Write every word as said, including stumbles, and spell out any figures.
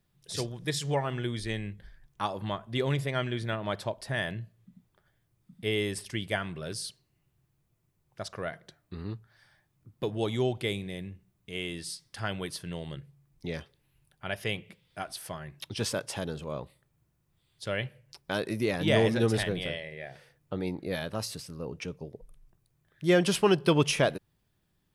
So this is where I'm losing out of my... The only thing I'm losing out of my top ten is three gamblers. That's correct. Mm-hmm. But what you're gaining is time waits for Norman. Yeah. And I think that's fine. Just at ten as well. Sorry? Uh, yeah, yeah, Norm, Norman's ten, going yeah, yeah, yeah. I mean, yeah, that's just a little juggle. Yeah, I just want to double check that